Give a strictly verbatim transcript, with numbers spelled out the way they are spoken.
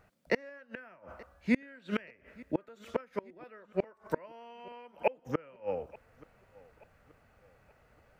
And now, here's me with a special weather report from Oakville.